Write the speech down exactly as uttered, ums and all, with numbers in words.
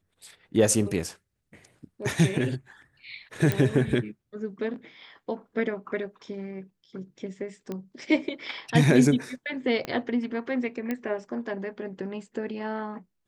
Y así empieza. Ok. Uy, súper. Oh, pero, pero, ¿qué, qué, qué es esto? Al Es un- principio pensé, al principio pensé que me estabas contando de pronto una historia,